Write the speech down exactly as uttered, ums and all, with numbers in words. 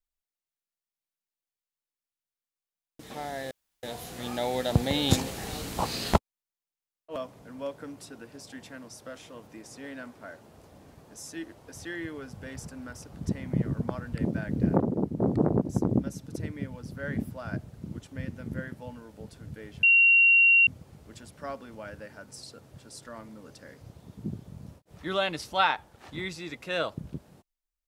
Hi, if you know what I mean. Hello, and welcome to the History Channel special of the Assyrian Empire. Assyria was based in Mesopotamia, or modern-day Baghdad. Mesopotamia was very flat, which made them very vulnerable to invasion, which is probably why they had such a strong military. Your land is flat. You're easy to kill.